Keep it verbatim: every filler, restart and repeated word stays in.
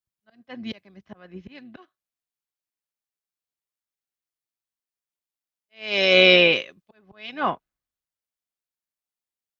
No entendía qué me estaba diciendo. Eh, pues bueno.